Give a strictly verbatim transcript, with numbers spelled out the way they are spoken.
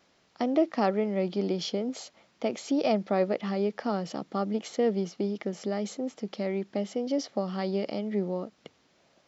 under current regulations taxi and private hire cars are Public Service vehicles licensed to carry passengers for hire and reward